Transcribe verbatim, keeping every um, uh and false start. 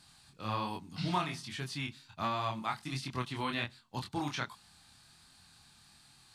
uh, humanisti, všetci uh, aktivisti proti vojne odporúčajú